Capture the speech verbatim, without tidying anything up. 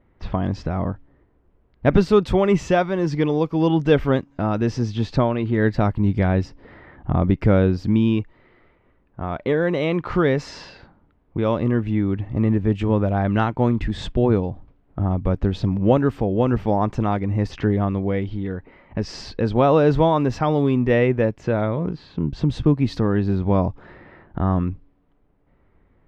its finest hour. Episode twenty-seven is going to look a little different. Uh, this is just Tony here talking to you guys uh, because me, uh, Aaron, and Chris, we all interviewed an individual that I am not going to spoil, uh, but there's some wonderful, wonderful Ontonagon history on the way here, as as well as well on this Halloween day that uh, well, there's some some spooky stories as well. Um,